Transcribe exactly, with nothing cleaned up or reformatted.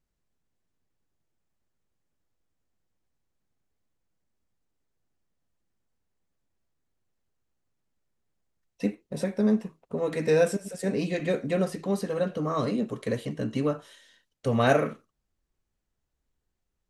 Sí, exactamente. Como que te da esa sensación. Y yo, yo, yo no sé cómo se lo habrán tomado ellos, porque la gente antigua tomar.